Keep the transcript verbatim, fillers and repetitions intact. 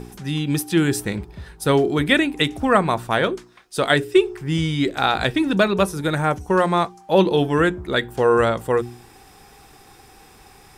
the mysterious thing. So we're getting a Kurama file. So I think the uh, I think the battle bus is gonna have Kurama all over it, like for uh, for